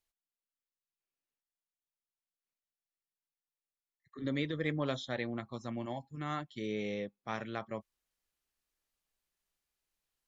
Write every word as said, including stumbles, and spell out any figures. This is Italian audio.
Secondo me dovremmo lasciare una cosa monotona che parla proprio.